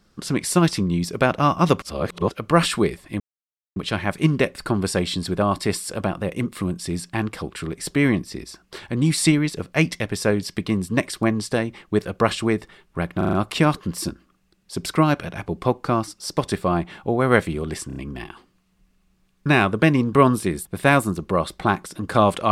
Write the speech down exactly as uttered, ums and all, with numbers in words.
some exciting news about our other podcast, A Brush With, in which I have in-depth conversations with artists about their influences and cultural experiences. A new series of eight episodes begins next Wednesday with A Brush With Ragnar Kjartansson. Subscribe at Apple Podcasts, Spotify, or wherever you're listening now. Now, the Benin bronzes, the thousands of brass plaques and carved